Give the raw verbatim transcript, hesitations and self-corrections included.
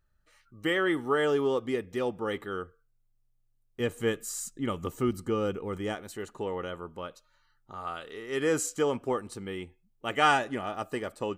very rarely will it be a deal breaker if it's, you know, the food's good or the atmosphere is cool or whatever. But uh, it is still important to me. Like I, you know, I think I've told